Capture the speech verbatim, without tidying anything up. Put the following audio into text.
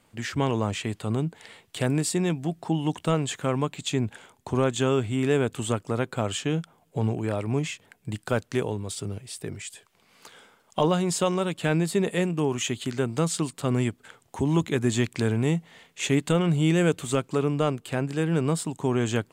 düşman olan şeytanın kendisini bu kulluktan çıkarmak için kuracağı hile ve tuzaklara karşı onu uyarmış, dikkatli olmasını istemişti. Allah insanlara kendisini en doğru şekilde nasıl tanıyıp kulluk edeceklerini, şeytanın hile ve tuzaklarından kendilerini nasıl koruyacak